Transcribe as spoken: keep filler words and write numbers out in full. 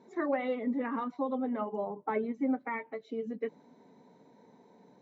her way into the household of a noble by using the fact that she is a